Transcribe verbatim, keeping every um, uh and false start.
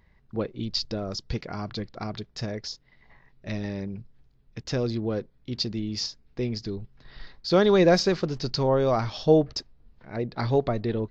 what each does. Pick object, object text, and it tells you what each of these things do. So anyway, that's it for the tutorial. I hoped I, I hope I did okay.